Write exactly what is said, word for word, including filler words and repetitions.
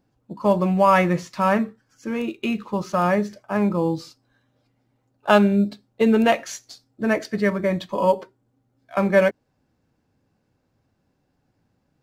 we'll call them y this time, three equal sized angles. And in the next the next video we're going to put up, I'm going to